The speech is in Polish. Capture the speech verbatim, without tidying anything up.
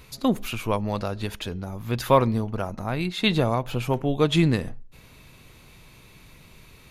Znów przyszła młoda dziewczyna, wytwornie ubrana i siedziała przeszło pół godziny.